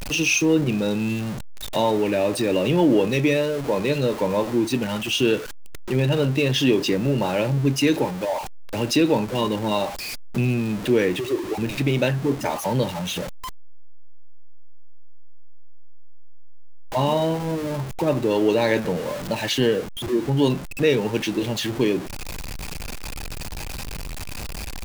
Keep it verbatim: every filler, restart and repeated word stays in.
就是说你们哦，我了解了，因为我那边广电的广告部基本上就是因为他们电视有节目嘛，然后他们会接广告，然后接广告的话，嗯，对，就是我们这边一般是做甲方的，好像是。哦，怪不得，我大概懂了，那还是就是工作内容和职责上其实会有